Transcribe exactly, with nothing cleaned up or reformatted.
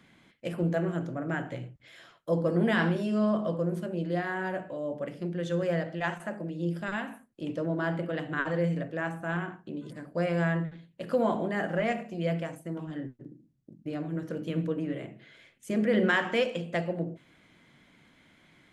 es juntarnos a tomar mate. O con un amigo, o con un familiar, o por ejemplo, yo voy a la plaza con mis hijas y tomo mate con las madres de la plaza y mis hijas juegan. Es como una reactividad que hacemos en, digamos, nuestro tiempo libre. Siempre el mate está como